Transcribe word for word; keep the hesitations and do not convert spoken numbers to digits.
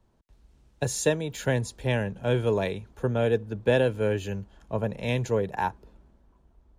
A semi-transparent overlay promoted the beta version of an Android app.